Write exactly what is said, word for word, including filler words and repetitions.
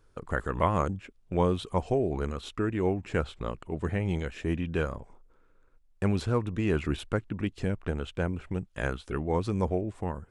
Cracker Lodge was a hole in a sturdy old chestnut overhanging a shady dell, and was held to be as respectably kept an establishment as there was in the whole forest.